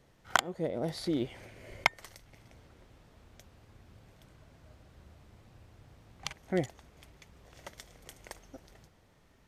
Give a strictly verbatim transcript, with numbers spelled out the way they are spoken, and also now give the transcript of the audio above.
Okay, let's see. Come here.